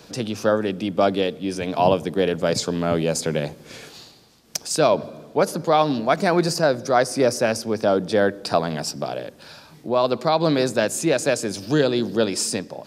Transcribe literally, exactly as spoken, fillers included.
It'll take you forever to debug it using all of the great advice from Mo yesterday. So, what's the problem? Why can't we just have dry C S S without Jer telling us about it? Well, the problem is that C S S is really, really simple.